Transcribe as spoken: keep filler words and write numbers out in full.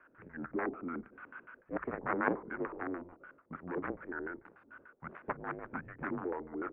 in development, you can grow in harmony with living parents, with someone that you get along with.